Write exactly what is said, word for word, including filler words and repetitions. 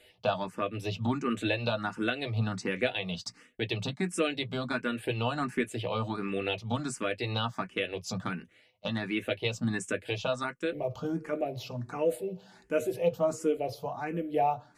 Darauf haben sich Bund und Länder nach langem Hin und Her geeinigt. Mit dem Ticket sollen die Bürger dann für neunundvierzig Euro im Monat bundesweit den Nahverkehr nutzen können. N R W-Verkehrsminister Krischer sagte: Im April kann man es schon kaufen. Das ist etwas, was vor einem Jahr